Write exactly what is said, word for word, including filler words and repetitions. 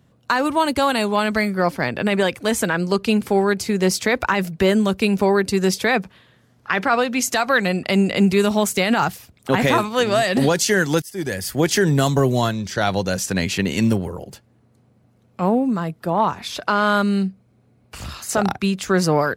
I would want to go and I would want to bring a girlfriend. And I'd be like, listen, I'm looking forward to this trip. I've been looking forward to this trip. I'd probably be stubborn and, and, and do the whole standoff. Okay. I probably would. What's your, let's do this. What's your number one travel destination in the world? Oh my gosh. Um, some uh, beach resort.